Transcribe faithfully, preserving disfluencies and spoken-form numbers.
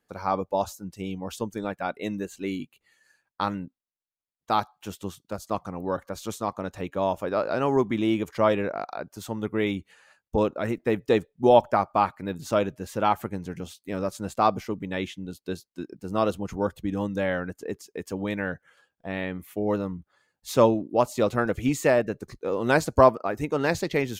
that have a Boston team or something like that in this league, and that just does that's not going to work. That's just not going to take off. I, I know Rugby League have tried it uh, to some degree, but I think they've they've walked that back and they've decided the South Africans are just, you know, that's an established rugby nation. There's there's there's not as much work to be done there, and it's it's it's a winner um for them. So what's the alternative? He said that the, unless the problem, I think unless they change the